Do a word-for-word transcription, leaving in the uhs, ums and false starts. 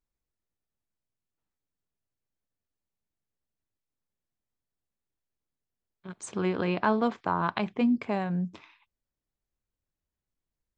Absolutely. I love that. I think um